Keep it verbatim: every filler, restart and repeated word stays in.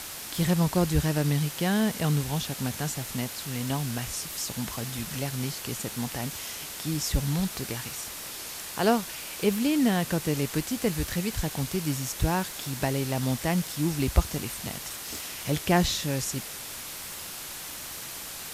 qui rêve encore du rêve américain et en ouvrant chaque matin sa fenêtre sous l'énorme massif sombre du Glernich, qui est cette montagne qui surmonte Garis. Alors, Evelyne, quand elle est petite, elle veut très vite raconter des histoires qui balayent la montagne, qui ouvrent les portes et les fenêtres. Elle cache ses